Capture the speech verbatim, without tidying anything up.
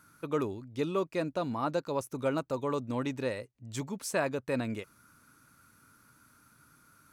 ಗಳು ಗೆಲ್ಲೋಕೆ ಅಂತ ಮಾದಕ ವಸ್ತುಗಳ್ನ ತಗೊಳೋದ್ ನೋಡಿದ್ರೆ ಜುಗುಪ್ಸೆ ಆಗತ್ತೆ ನಂಗೆ.